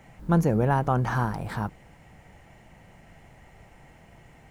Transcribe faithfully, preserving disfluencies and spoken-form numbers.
มันเสียเวลาตอนถ่ายครับ